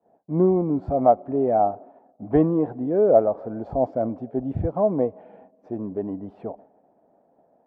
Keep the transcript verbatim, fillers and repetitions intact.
Nous, nous sommes appelés à bénir Dieu. Alors le sens est un petit peu différent, mais c'est une bénédiction